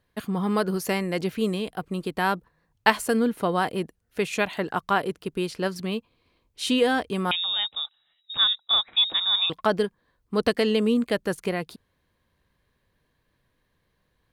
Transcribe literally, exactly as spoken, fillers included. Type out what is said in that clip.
شیخ محمد حسین نجفی نے اپنی کتاب احسن الفوائد فی شرح العقائد کے پیش لفظ میں شیعہ امامہ القدر متکلمین کا تذکرہ کیا